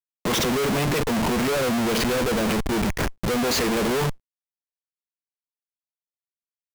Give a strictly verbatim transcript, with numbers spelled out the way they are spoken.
Posteriormente concurrió a la Universidad de la República, donde se graduó